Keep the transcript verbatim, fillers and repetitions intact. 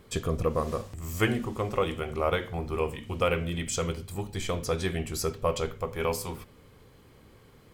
kontrabanda. W wyniku kontroli węglarek mundurowi udaremnili przemyt dwa tysiące dziewięćset paczek papierosów